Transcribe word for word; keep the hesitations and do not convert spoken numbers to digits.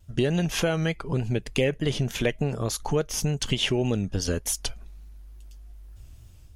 Birnenförmig und mit gelblichen Flecken aus kurzen Trichomen besetzt.